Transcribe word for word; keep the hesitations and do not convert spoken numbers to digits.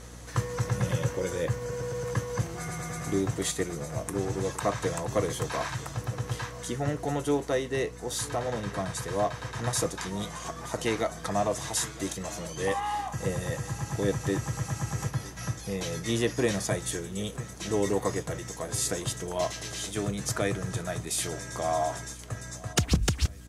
えー、これでループしてるのがロールがかかってるのが分かるでしょうか。基本この状態で押したものに関しては離した時に波形が必ず走っていきますので、えー、こうやって、えー、ディージェー プレイの最中にロールをかけたりとかしたい人は非常に使えるんじゃないでしょうか。